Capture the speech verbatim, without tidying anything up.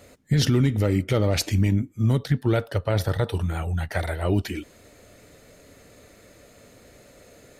És l'únic vehicle d'abastiment no tripulat capaç de retornar una càrrega útil.